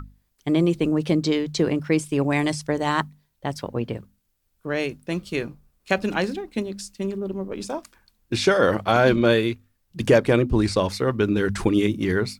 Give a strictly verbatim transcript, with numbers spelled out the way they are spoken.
And anything we can do to increase the awareness for that, that's what we do. Great. Thank you. Captain Eisner, can you continue a little more about yourself? Sure. I'm a DeKalb County police officer. I've been there twenty-eight years.